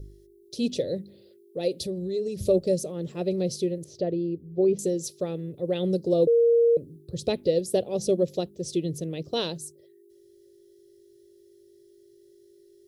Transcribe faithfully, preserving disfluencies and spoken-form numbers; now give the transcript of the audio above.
teacher, right, to really focus on having my students study voices from around the globe, perspectives that also reflect the students in my class.